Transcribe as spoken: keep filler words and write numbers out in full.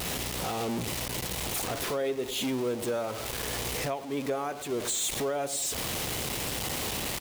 Um, I pray that you would uh, help me, God, to express